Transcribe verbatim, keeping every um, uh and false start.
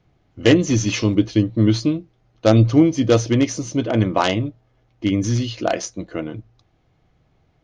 Wenn Sie sich schon betrinken müssen, dann tun Sie das wenigstens mit einem Wein, den Sie sich leisten können.